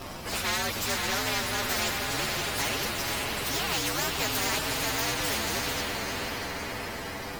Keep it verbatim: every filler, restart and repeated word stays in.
Yeah, you're welcome.